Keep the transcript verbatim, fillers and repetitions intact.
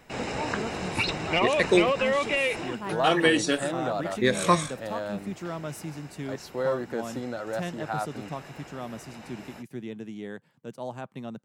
No, no, they're okay. Aanwezig. Je gach. I swear we could have seen that rescue happen. ten episodes of Talking Futurama Season two to get you through the end of the year. That's all happening on the